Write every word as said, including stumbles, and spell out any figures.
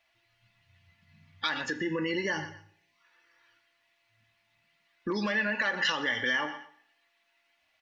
อ่านหนังสือพิมพ์วันนี้หรือยังรู้ไหมในนั้นกลายเป็นข่าวใหญ่ไปแล้ว